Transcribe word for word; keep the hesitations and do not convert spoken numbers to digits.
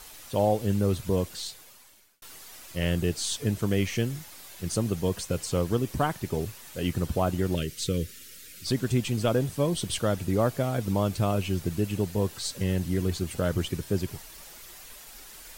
It's all in those books. And it's information in some of the books that's uh, really practical that you can apply to your life. So secret teachings dot info, subscribe to the archive, the montages, the digital books, and yearly subscribers get a physical.